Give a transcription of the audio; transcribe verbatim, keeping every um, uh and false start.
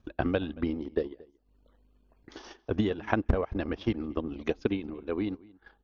الامل بين يدي. هذه اللي حنتها واحنا ماشيين من ضمن القصرين ولا وين